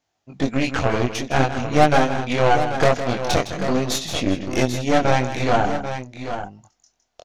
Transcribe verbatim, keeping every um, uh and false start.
Degree College and Yanangyeong Government Technical Institute in Yanangyeong.